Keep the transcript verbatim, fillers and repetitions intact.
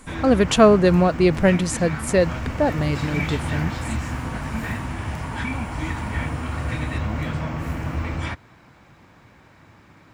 Oliver told them what the apprentice had said, but that made no difference.